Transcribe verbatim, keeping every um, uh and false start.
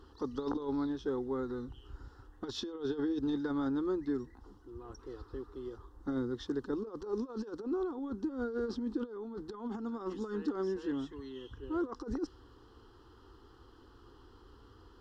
قدر الله من يشاء هو هذا. هادشي راه جا بيد الله ما عندنا ما نديرو. الله كيعطيوك اياه. اه داكشي اللي كان الله الله اللي عطانا راه هو سميتو راه هما داهم حنا ما عرف الله يمتى غنمشي معاه. شويه. القضيه